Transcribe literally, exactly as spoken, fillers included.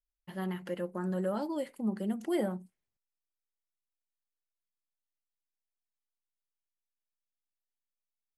las ganas, pero cuando lo hago es como que no puedo.